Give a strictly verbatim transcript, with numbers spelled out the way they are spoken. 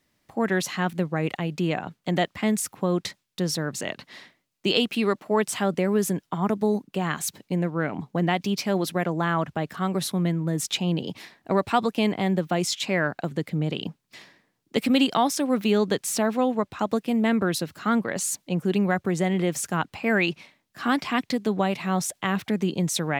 reporters have the right idea and that Pence, quote, deserves it. The A P reports how there was an audible gasp in the room when that detail was read aloud by Congresswoman Liz Cheney, a Republican and the vice chair of the committee. The committee also revealed that several Republican members of Congress, including Representative Scott Perry, contacted the White House after the insurrection